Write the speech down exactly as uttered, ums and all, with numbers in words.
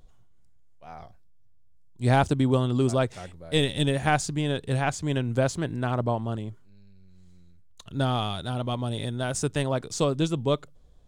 Wow. You have to be willing to lose. Like, and, and it has to be an, it has to be an investment, not about money. Mm. Nah, not about money. And that's the thing. Like, so there's a book